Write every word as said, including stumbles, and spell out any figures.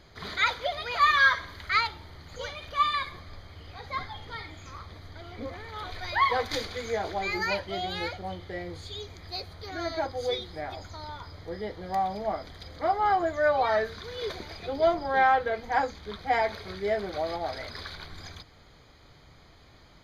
I couldn't figure out why we weren't getting this one thing. It's been a couple weeks now. We're getting the wrong one. I finally realized the one we're out of has the tag for the other one on it.